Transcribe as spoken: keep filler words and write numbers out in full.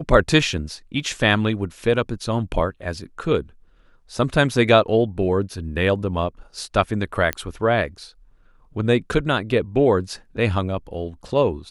partitions. Each family would fit up its own part as it could. Sometimes they got old boards and nailed them up, stuffing the cracks with rags. When they could not get boards, they hung up old clothes.